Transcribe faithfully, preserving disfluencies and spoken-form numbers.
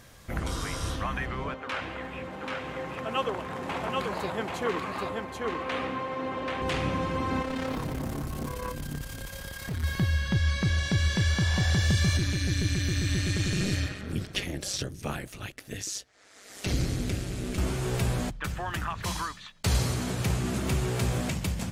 Complete. Rendezvous at the refuge. The refuge. Another one. Another one. To him too. To him too. We can't survive like this. They're forming hostile groups.